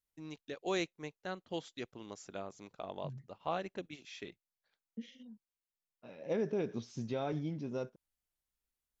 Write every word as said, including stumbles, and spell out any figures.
Kesinlikle o ekmekten tost yapılması lazım kahvaltıda. Harika bir şey. Evet evet, o sıcağı yiyince zaten